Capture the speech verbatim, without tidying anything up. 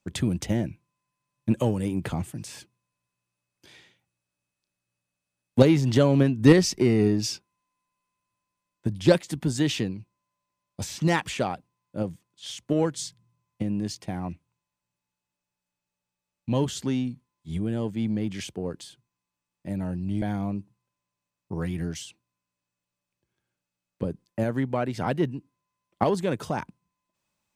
We're two and ten, and zero and eight in conference. Ladies and gentlemen, this is the juxtaposition, a snapshot of sports in this town. Mostly U N L V major sports and our newfound Raiders. But everybody, I didn't. I was going to clap.